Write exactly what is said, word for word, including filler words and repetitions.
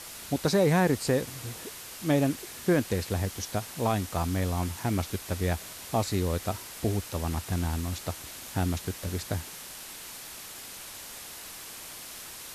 Mutta se ei häiritse meidän hyönteislähetystä lainkaan. Meillä on hämmästyttäviä asioita puhuttavana tänään noista hämmästyttävistä